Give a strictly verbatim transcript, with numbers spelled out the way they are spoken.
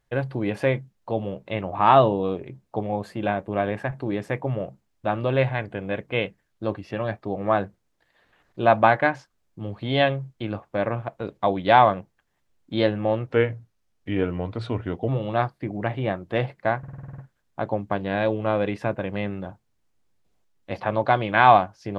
estuviese como enojado, eh, como si la naturaleza estuviese como dándoles a entender que lo que hicieron estuvo mal. Las vacas mugían y los perros eh, aullaban, y el monte, y el monte surgió como una figura gigantesca acompañada de una brisa tremenda. Esta no caminaba, sino